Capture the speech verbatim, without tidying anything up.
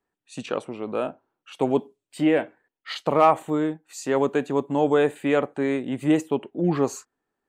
сейчас уже, да, что вот те штрафы, все вот эти вот новые оферты и весь тот ужас